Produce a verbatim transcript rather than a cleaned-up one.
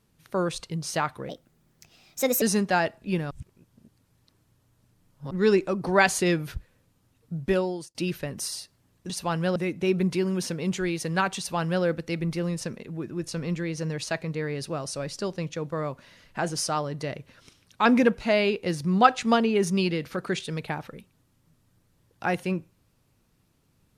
first in sack rate. Right. So this isn't that, you know, really aggressive Bills defense. Just Von Miller, they, they've been dealing with some injuries, and not just Von Miller, but they've been dealing some with, with some injuries in their secondary as well. So I still think Joe Burrow has a solid day. I'm going to pay as much money as needed for Christian McCaffrey. I think